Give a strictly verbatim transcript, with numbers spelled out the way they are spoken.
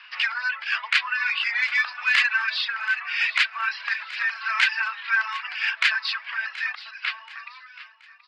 In my senses I have found that your presence is